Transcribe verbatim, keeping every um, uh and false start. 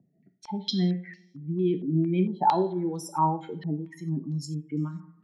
Technik, wie nehme ich Audios auf, unterlege sie mit Musik, wie mache ich